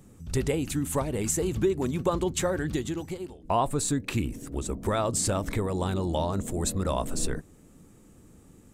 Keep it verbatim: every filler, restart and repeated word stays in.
Today through Friday, save big when you bundle Charter digital cable. Officer Keith was a proud South Carolina law enforcement officer.